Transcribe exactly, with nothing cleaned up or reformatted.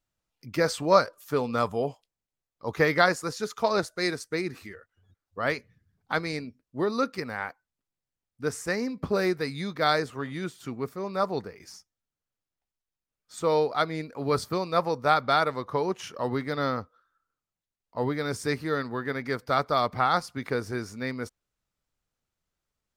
guess what, Phil Neville? Okay, guys, let's just call a spade a spade here, right? I mean, we're looking at the same play that you guys were used to with Phil Neville days. So, I mean, was Phil Neville that bad of a coach? Are we gonna, are we gonna sit here and we're gonna give Tata a pass because his name is